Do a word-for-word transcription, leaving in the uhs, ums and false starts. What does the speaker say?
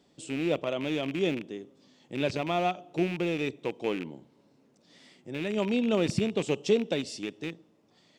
Unidas para Medio Ambiente en la llamada Cumbre de Estocolmo. En el año mil novecientos ochenta y siete,